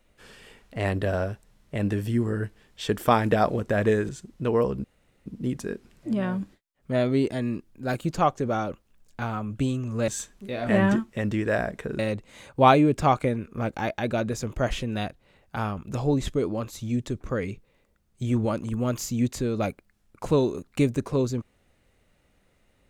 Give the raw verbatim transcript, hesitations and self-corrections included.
and uh, and the viewer should find out what that is. The world needs it. Yeah, man. We and like you talked about um, being lit. Yeah, and yeah. and do that because and while you were talking, like I, I got this impression that um, the Holy Spirit wants you to pray. You want He wants you to like close, give the closing.